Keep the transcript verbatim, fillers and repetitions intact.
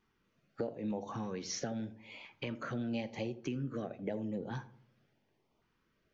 Gọi một hồi xong em không nghe thấy tiếng gọi đâu nữa